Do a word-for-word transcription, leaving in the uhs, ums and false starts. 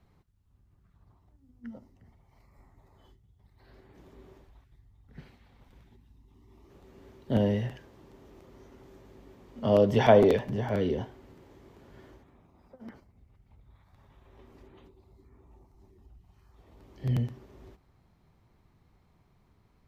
اي. اه، دي حقيقة، دي حقيقة. مم.